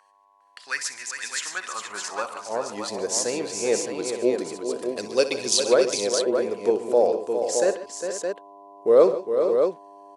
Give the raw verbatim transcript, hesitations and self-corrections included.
Placing his instrument under his left arm using the same hand he was holding it with, and letting his right hand holding the bow fall, he said, "Well, well, well,